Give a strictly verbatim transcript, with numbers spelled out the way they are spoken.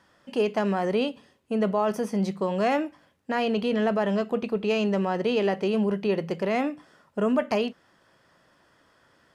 ஏற்ற மாதிரி இந்த பால்ஸை செஞ்சுக்கோங்க. நான் இன்றைக்கி நல்லா பாருங்கள் குட்டி குட்டியாக இந்த மாதிரி எல்லாத்தையும் உருட்டி எடுத்துக்கிறேன். ரொம்ப டைட்